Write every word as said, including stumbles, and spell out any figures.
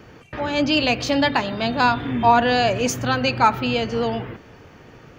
ਉਹ ਹੈ ਜੀ ਇਲੈਕਸ਼ਨ ਦਾ ਟਾਈਮ ਹੈਗਾ ਔਰ ਇਸ ਤਰ੍ਹਾਂ ਦੇ ਕਾफ़ी ਹੈ ਜਦੋਂ